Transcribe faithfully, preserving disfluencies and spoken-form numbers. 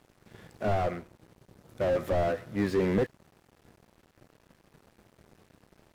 um, of uh, using mixed